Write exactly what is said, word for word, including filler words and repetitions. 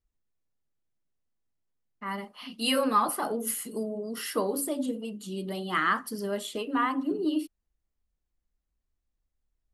Cara, e o nossa, o, fi- o show ser dividido em atos, eu achei magnífico.